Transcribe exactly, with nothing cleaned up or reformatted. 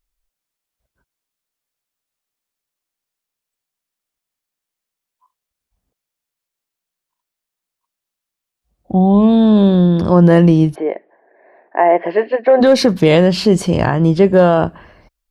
嗯，我能理解。哎，可是这终究是别人的事情啊，你这个